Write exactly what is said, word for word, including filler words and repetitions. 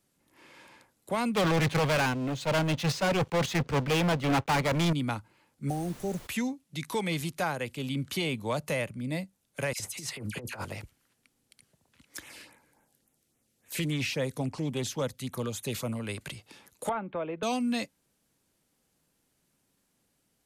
Quando lo ritroveranno sarà necessario porsi il problema di una paga minima, ma ancor più di come evitare che l'impiego a termine resti sempre tale. Finisce e conclude il suo articolo Stefano Lepri. Quanto alle donne,